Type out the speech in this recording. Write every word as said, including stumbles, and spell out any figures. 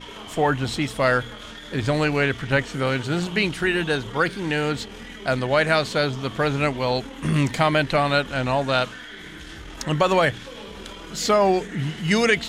forge a ceasefire. It's the only way to protect civilians. This is being treated as breaking news, and the White House says the president will comment on it and all that. And by the way, so you would ex-